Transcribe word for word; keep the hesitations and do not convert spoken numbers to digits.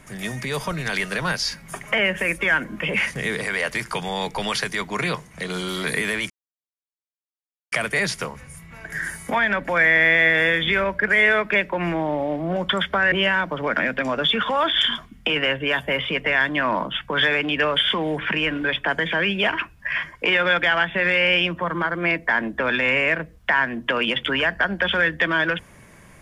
Ni un piojo ni una liendre más. Efectivamente. Eh, Beatriz, ¿cómo, cómo se te ocurrió el dedicarte a esto? Bueno, pues yo creo que como muchos padres, pues bueno, yo tengo dos hijos y desde hace siete años pues he venido sufriendo esta pesadilla. Y yo creo que a base de informarme tanto, leer tanto y estudiar tanto sobre el tema de los